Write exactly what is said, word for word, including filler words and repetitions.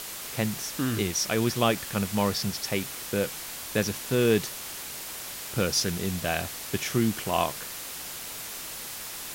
Kent mm. is. I always liked kind of Morrison's take that there's a third person in there, the true Clark,